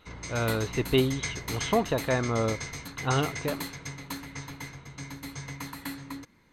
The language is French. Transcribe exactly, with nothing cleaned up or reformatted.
euh, ces pays. On sent qu'il y a quand même euh, un...